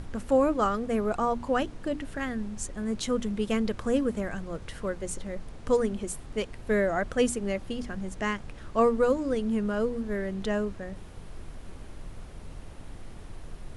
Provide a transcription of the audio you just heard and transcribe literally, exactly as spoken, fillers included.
Before long they were all quite good friends, and the children began to play with their unlooked-for visitor, pulling his thick fur, or placing their feet on his back, or rolling him over and over.